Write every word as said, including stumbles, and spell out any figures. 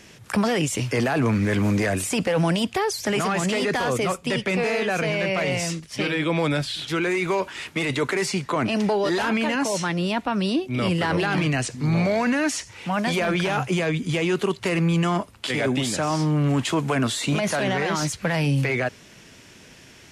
¿Cómo se dice? El álbum del mundial. Sí, pero monitas, usted le dice no, monitas, es que hay de todo. No, stickers, depende de la región del país. Sí. Yo le digo monas. Yo le digo, mire, yo crecí con en Bogotá, láminas. Calcomanía para mí no, y láminas. Láminas, no. monas, monas y había y, había y hay otro término que usaban mucho, bueno, sí, Me tal suena, vez. No, es por ahí. Pega